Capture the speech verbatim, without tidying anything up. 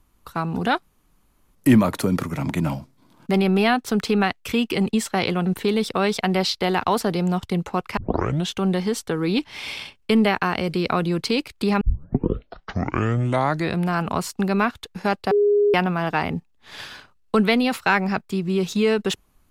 Programm, oder? Im aktuellen Programm, genau. Wenn ihr mehr zum Thema Krieg in Israel und empfehle ich euch an der Stelle außerdem noch den Podcast Eine Stunde History in der A R D-Audiothek. Die haben Lage im Nahen Osten gemacht. Hört da gerne mal rein. Und wenn ihr Fragen habt, die wir hier besprechen,